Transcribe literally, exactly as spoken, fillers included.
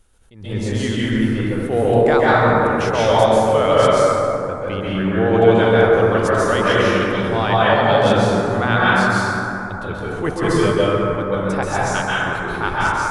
In his youth, he fought gallantly with Charles the First, had been rewarded at the restoration of high honours and commands, and had quitted them when the test act was passed.